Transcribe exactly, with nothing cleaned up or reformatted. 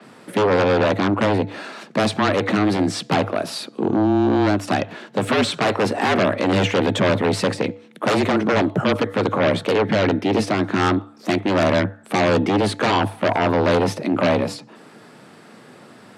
feel like I'm crazy. Best part, it comes in spikeless. Ooh, that's tight. The first spikeless ever in the history of the Tour three sixty. Crazy comfortable and perfect for the course. Get your pair at adidas dot com. Thank me later. Follow Adidas Golf for all the latest and greatest.